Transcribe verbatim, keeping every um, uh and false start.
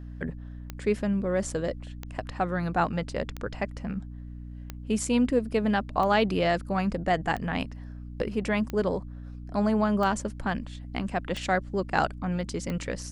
Trifon Borisovich kept hovering about Mitya to protect him. He seemed to have given up all idea of going to bed that night, but he drank little, only one glass of punch, and kept a sharp lookout on Mitya's interests.